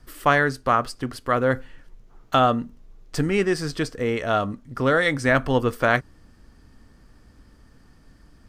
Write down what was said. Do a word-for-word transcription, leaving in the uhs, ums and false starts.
fires Bob Stoops' brother. Um, to me, this is just a um, glaring example of the fact